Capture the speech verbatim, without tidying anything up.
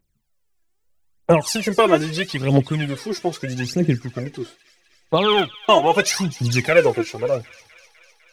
Alors, si tu me parles d'un D J qui est vraiment connu de fou, je pense que D J Snake est le plus connu de tous. Non, non, non, non, mais en fait, je suis fou. D J Khaled, en fait, je suis un malade.